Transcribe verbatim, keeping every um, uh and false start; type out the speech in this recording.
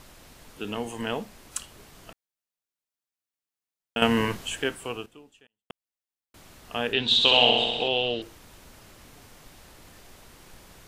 the Novamill. Um, script for the tool change. I installed all